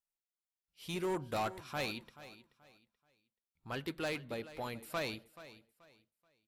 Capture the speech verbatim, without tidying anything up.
hero dot height multiplied by zero point five